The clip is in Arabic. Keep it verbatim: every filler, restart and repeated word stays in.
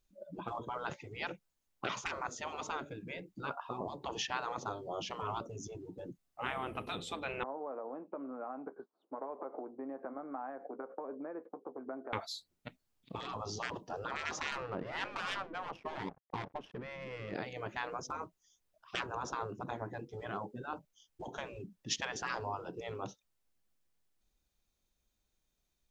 بحول مبلغ كبير، احسن ما تسيبه مثلا في البيت، لا هحطه في الشهاده مثلا عشان مع الوقت يزيد وكده. ايوه انت تقصد ان هو لو انت من عندك استثماراتك والدنيا تمام معاك وده فائض مالي تحطه في البنك احسن. اه بالظبط. انما مثلا يا اما اعمل بيه مشروع، اخش بيه اي مكان، مثلا حد مثلا فتح مكان كبير او كده، ممكن تشتري سهم ولا اتنين مثلا.